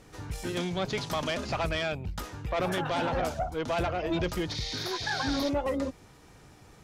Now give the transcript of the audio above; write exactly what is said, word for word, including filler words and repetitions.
Yung mga chicks, mamaya, saka na yan. Para may bala ka, may bala ka in the future.